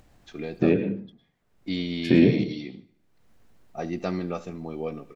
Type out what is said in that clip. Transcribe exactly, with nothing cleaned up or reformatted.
chuleta. Sí, sí. Y allí también lo hacen muy bueno.